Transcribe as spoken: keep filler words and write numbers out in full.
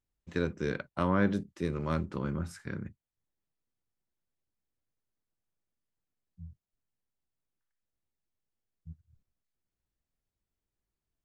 ってなって甘えるっていうのもあると思いますけどね。